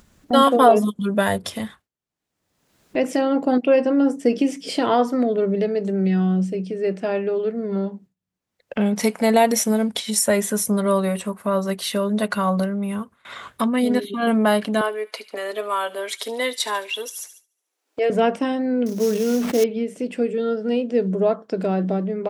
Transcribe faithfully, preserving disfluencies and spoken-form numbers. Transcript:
Daha Kontrol fazla olur belki. Evet, sen onu kontrol edemez. Sekiz kişi az mı olur bilemedim ya. Sekiz yeterli olur mu? Ee, Teknelerde sanırım kişi sayısı sınırı oluyor. Çok fazla kişi olunca kaldırmıyor. Ama yine Hmm. sorarım, belki daha büyük tekneleri vardır. Kimleri çağırırız? Ya zaten Burcu'nun sevgilisi çocuğun adı neydi? Burak'tı galiba. Dün